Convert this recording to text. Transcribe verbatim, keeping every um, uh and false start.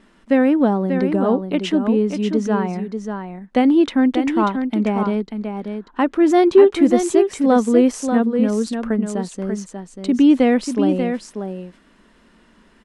Very well, Indigo. Very well, Indigo. It shall be as, you, shall desire. Be as you desire. Then he turned to then Trot, turned to and, Trot added, and added, I present you I to the six to lovely snub-nosed snub princesses, princesses to be their slave. To be their slave.